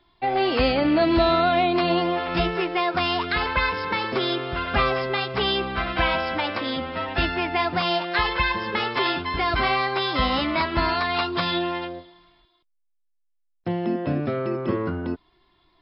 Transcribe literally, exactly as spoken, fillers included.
In the morning, this is the way I brush my teeth, brush my teeth, brush my teeth. This is the way I brush my teeth so early in the morning.